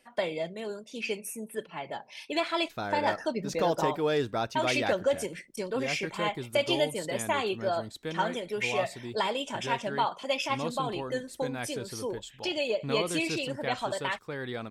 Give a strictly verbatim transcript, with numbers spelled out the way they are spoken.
本人没有用替身亲自拍的，因为哈利发展特别特别的高。当时整个景景都是实拍，在这个景的下一个场景就是来了一场沙尘暴，他在沙尘暴里跟风竞速，这个也也其实是一个特别好的打。